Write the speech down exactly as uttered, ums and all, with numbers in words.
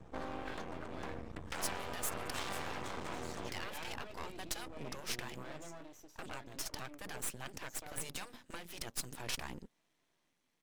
Der AfD-Abgeordnete Udo Stein. Am Abend tagte das Landtagspräsidium mal wieder zum Fall Stein.